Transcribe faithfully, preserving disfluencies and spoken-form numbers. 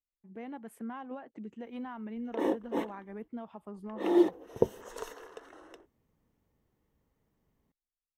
عجبانا، بس مع الوقت بتلاقينا عمالين نرددها وعجبتنا وحفظناها يعني.